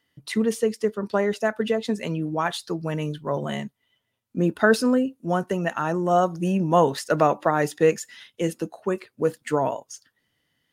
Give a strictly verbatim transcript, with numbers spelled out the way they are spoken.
two to six different player stat projections and you watch the winnings roll in. Me personally, one thing that I love the most about Prize Picks is the quick withdrawals.